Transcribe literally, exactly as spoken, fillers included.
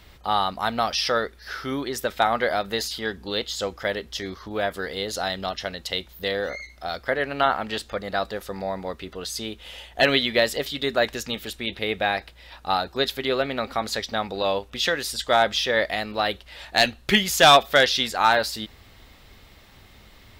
Um, I'm not sure who is the founder of this here glitch, so credit to whoever is. I am not trying to take their uh, credit or not. I'm just putting it out there for more and more people to see. Anyway, you guys, if you did like this Need for Speed Payback uh, glitch video, let me know in the comment section down below. Be sure to subscribe, share, and like. And peace out, freshies. I'll see you.